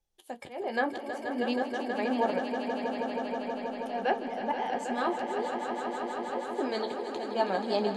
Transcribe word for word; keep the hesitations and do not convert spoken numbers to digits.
فاكراه لانها بتتكلم تقريبا سبعين مره، فببدا بقى اسمعه من غير ترجمه يعني.